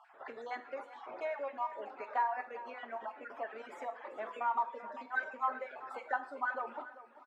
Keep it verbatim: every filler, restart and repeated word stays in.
clientes, que bueno, este, cada vez requieren un mejor servicio en forma más continua y donde se están sumando